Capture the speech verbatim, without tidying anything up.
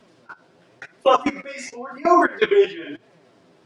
Fucking base board yogurt division.